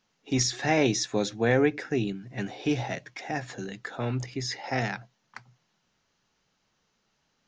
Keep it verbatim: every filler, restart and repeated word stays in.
His face was very clean, and he had carefully combed his hair.